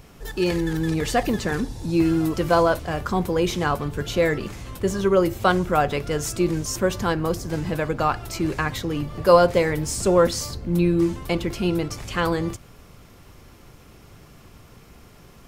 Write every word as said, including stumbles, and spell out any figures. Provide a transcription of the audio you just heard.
In your second term, you develop a compilation album for charity. This is a really fun project as students, first time most of them have ever got to actually go out there and source new entertainment talent.